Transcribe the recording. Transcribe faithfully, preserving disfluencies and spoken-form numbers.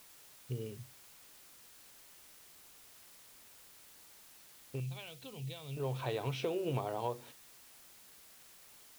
嗯嗯，它反正各种各样的那种海洋生物嘛，然后